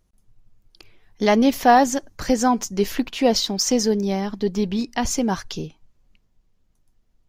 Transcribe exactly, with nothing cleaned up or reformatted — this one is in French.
La néphase présente des fluctuations saisonnières de débit assez marquées.